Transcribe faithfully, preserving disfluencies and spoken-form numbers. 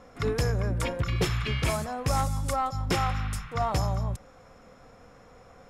Girl, we're gonna rock, rock, rock, rock.